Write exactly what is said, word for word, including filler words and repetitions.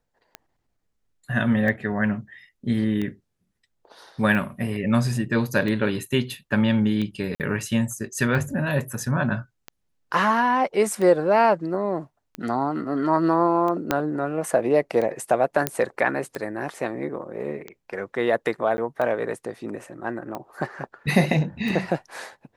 Ah, mira qué bueno. Y bueno, eh, no sé si te gusta Lilo y Stitch. También vi que recién se, se va a estrenar esta semana. Ah, es verdad, no. No, no, no, no, no, no lo sabía que era- estaba tan cercana a estrenarse, amigo. Eh, creo que ya tengo algo para ver este fin de semana, ¿no?